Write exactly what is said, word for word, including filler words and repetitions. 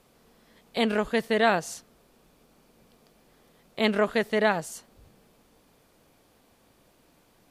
Enrojecerás. Enrojecerás.